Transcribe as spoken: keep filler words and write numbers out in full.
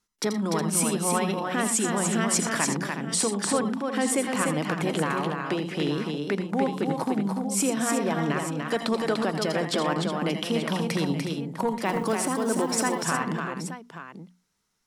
จำนวนสี่ร้อยห้าสิบคันส่งผลให้เส้นทางในประเทศลาวเปเพเป็นบุกเป็นคุ้มเสียหายอย่างหนักกระทบต่อการจราจรในเขตท้องถิ่นโครงการก่อสร้างระบบสายผ่าน